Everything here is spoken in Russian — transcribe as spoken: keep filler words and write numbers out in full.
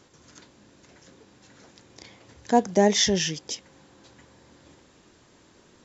как дальше жить